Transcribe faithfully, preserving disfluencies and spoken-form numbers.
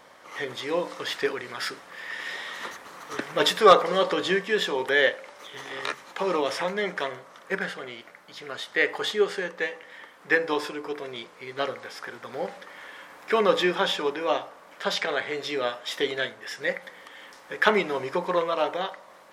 返事をしております。まあ、実はこの後じゅうきゅう章で、えー、パウロはさんねんかんエペソに行きまして腰を据えて伝道することになるんですけれども、今日のじゅうはち章では確かな返事はしていないんですね。神の御心ならば